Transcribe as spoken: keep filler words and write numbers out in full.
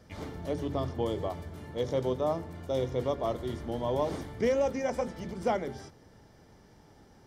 ეს უთანხმოება ეხებოდა და ეხება პარტიის მომავალს. ბელადი რასაც გიბრძანებს